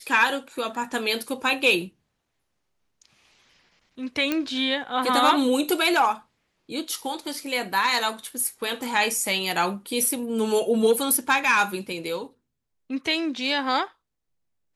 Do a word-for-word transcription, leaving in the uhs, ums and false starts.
caro que o apartamento que eu paguei. Entendi. Porque tava Aham. muito melhor. E o desconto que eu acho que ele ia dar era algo tipo cinquenta reais, cem. Era algo que esse, no, Mo- o Movo não se pagava, entendeu? Entendi. Aham.